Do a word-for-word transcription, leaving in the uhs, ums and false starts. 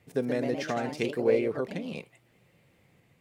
the men that try and take away her pain.